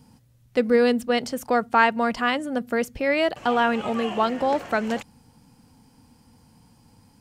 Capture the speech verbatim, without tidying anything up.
The Bruins went to score five more times in the first period, allowing only one goal from the